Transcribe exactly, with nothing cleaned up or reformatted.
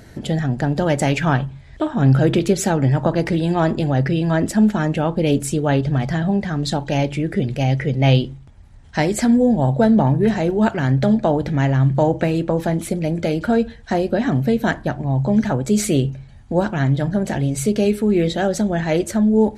進行更多嘅制裁。北韓拒絕接受聯合國嘅決議案，認為決議案侵犯咗佢哋自衛同埋太空探索嘅主權嘅權利。喺親烏俄軍忙於喺烏克蘭東部同埋南部被部分佔領地區係舉行非法入俄公投之時，烏克蘭總統澤連斯基呼籲所有生活喺親烏